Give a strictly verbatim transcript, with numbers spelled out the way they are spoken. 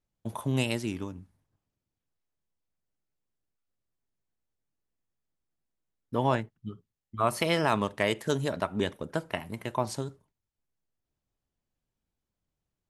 Ông không nghe gì luôn. Đúng rồi, nó sẽ là một cái thương hiệu đặc biệt của tất cả những cái concert.